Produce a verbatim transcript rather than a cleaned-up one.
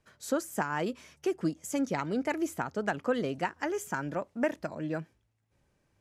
Sossai, che qui sentiamo intervistato dal collega Alessandro Bertoglio.